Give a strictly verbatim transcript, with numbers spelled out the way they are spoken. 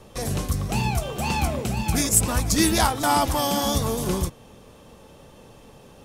Miss Nigeria la mọ̀.